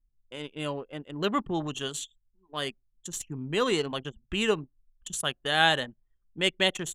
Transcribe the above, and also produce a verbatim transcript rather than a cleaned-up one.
and you know, and, and Liverpool would just like just humiliate him, like just beat him just like that, and make Manchester